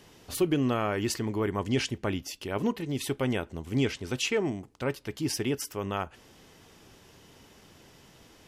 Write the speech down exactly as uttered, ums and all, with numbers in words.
Особенно, если мы говорим о внешней политике. А внутренней все понятно. Внешне зачем тратить такие средства на